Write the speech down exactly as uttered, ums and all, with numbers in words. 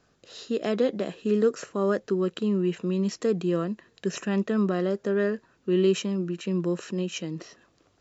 he added that he looks forward to working with Minister Dione to strengthen bilateral relations between both nations.